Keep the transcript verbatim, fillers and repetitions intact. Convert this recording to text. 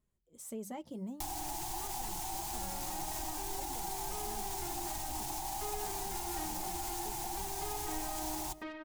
sai zakin nan